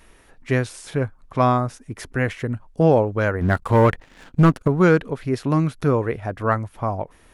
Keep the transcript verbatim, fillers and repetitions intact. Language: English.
Gesture, class, expression, all were in accord. Not a word of his long story had rung foul.